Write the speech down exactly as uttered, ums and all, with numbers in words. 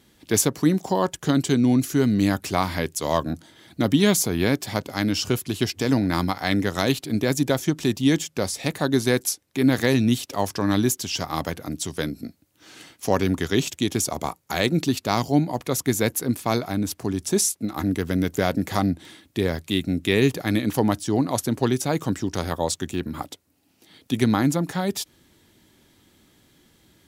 Der Supreme Court könnte nun für mehr Klarheit sorgen. Nabihah Sayed hat eine schriftliche Stellungnahme eingereicht, in der sie dafür plädiert, das Hackergesetz generell nicht auf journalistische Arbeit anzuwenden. Vor dem Gericht geht es aber eigentlich darum, ob das Gesetz im Fall eines Polizisten angewendet werden kann, der gegen Geld eine Information aus dem Polizeicomputer herausgegeben hat. Die Gemeinsamkeit: